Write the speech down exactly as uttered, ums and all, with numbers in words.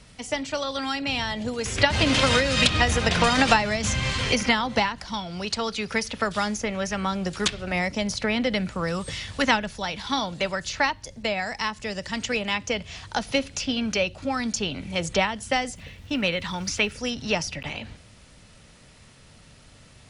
A Central Illinois man who was stuck in Peru because of the coronavirus is now back home. We told you Christopher Brunson was among the group of Americans stranded in Peru without a flight home. They were trapped there after the country enacted a fifteen day quarantine. His dad says he made it home safely yesterday.